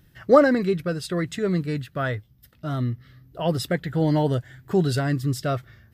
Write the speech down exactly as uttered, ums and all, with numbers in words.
One, I'm engaged by the story. Two, I'm engaged by um, all the spectacle and all the cool designs and stuff.